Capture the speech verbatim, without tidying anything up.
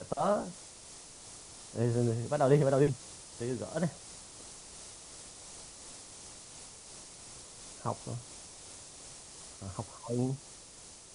tớ đây, đây, đây, bắt đầu đi bắt đầu đi để gỡ này học à, học hỏi